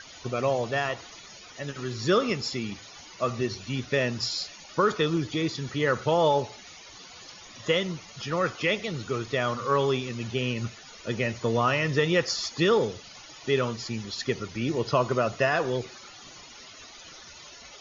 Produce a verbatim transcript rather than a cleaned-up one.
about all of that and the resiliency of this defense. First, they lose Jason Pierre-Paul. Then Janoris Jenkins goes down early in the game against the Lions, and yet still they don't seem to skip a beat. We'll talk about that. We'll